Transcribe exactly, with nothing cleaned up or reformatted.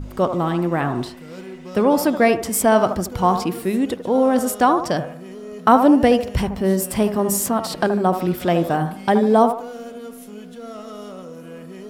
got lying around. They're also great to serve up as party food or as a starter. Oven-baked peppers take on such a lovely flavour. I love